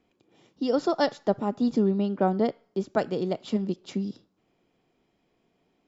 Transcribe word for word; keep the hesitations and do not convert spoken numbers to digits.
he also urged the party to remain grounded despite the election victory